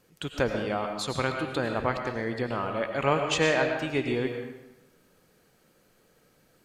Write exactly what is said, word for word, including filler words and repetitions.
Tuttavia, soprattutto nella parte meridionale, rocce antiche di